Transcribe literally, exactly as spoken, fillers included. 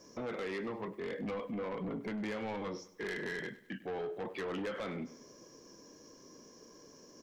de reírnos porque no, no, no entendíamos eh, tipo por qué olía tan